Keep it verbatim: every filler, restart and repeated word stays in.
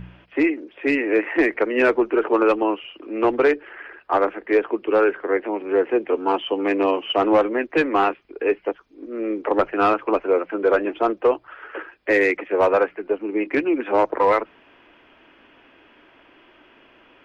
Sí, sí, eh, Camiño de la Cultura es como le damos nombre a las actividades culturales que realizamos desde el centro, más o menos anualmente, más estas mm, relacionadas con la celebración del Año Santo, eh, que se va a dar este dos mil veintiuno y que se va a aprobar